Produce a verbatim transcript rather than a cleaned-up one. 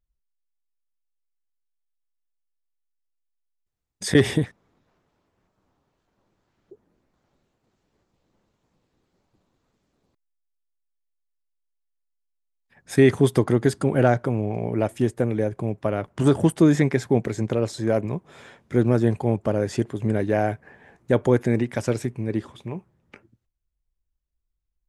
Sí, sí, justo, creo que es como, era como la fiesta en realidad, como para, pues justo dicen que es como presentar a la sociedad, ¿no? Pero es más bien como para decir, pues mira, ya, ya puede tener y casarse y tener hijos, ¿no?